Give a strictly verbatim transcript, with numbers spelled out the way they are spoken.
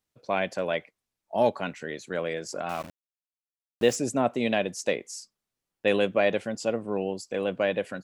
apply to like all countries really is um, this is not the United States. They live by a different set of rules. They live by a different